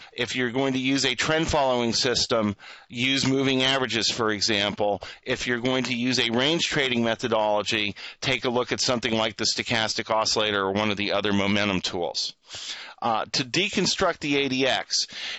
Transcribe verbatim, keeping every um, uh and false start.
If you're going to use a trend-following system, use moving averages, for example. If you're going to use a range trading methodology, take a look at something like the stochastic oscillator or one of the other momentum tools. Uh, to deconstruct the A D X,